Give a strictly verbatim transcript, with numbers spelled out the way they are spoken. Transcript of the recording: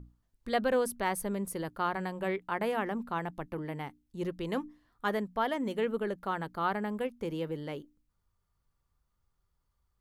பிளெபரோஸ்பாஸமின் சில காரணங்கள் அடையாளம் காணப்பட்டுள்ளன, இருப்பினும் அதன் பல நிகழ்வுகளுக்கான காரணங்கள் தெரியவில்லை.